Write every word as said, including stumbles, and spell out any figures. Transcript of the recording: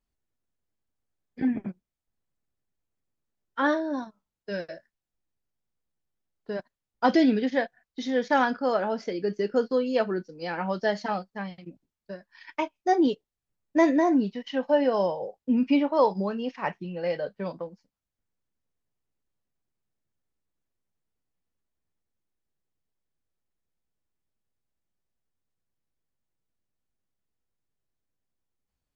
嗯啊，对对啊，对，你们就是就是上完课，然后写一个结课作业或者怎么样，然后再上上一门。对，哎，那你那那你就是会有你们平时会有模拟法庭一类的这种东西？